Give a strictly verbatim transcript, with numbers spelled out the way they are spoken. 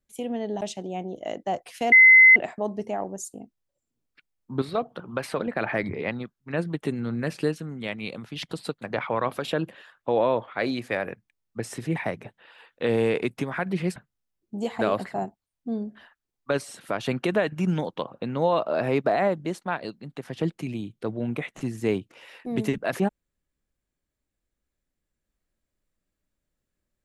كتير من اللي فشل يعني، ده كفايه الاحباط بتاعه بس يعني. بالظبط. بس اقول لك على حاجه، يعني بمناسبه انه الناس لازم، يعني مفيش قصه نجاح وراها فشل. هو اه حقيقي فعلا. بس في حاجه، اه انت محدش هيسمع دي ده حقيقه اصلا. فعلا. مم. بس فعشان كده دي النقطة، ان هو هيبقى قاعد بيسمع انت فشلت ليه، طب ونجحت ازاي. مم. بتبقى فيها